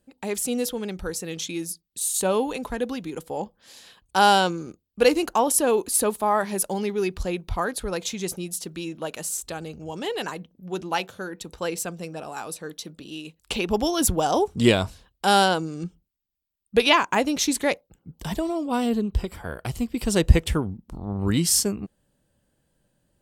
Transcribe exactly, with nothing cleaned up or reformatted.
I have seen this woman in person and she is so incredibly beautiful. Um, but I think also so far has only really played parts where like she just needs to be like a stunning woman. And I would like her to play something that allows her to be capable as well. Yeah. Um, but yeah, I think she's great. I don't know why I didn't pick her. I think because I picked her recent.